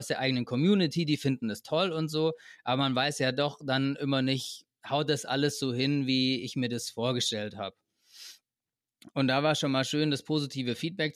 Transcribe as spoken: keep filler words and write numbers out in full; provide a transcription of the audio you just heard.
aus der eigenen Community, die finden es toll und so, aber man weiß ja doch dann immer nicht, haut das alles so hin, wie ich mir das vorgestellt habe. Und da war schon mal schön, das positive Feedback